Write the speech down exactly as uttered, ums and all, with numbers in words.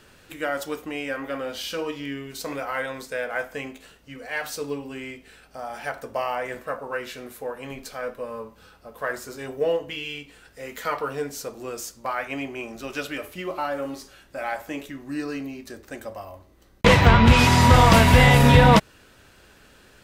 You guys with me, I'm going to show you some of the items that I think you absolutely uh, have to buy in preparation for any type of uh, crisis. It won't be a comprehensive list by any means. It'll just be a few items that I think you really need to think about.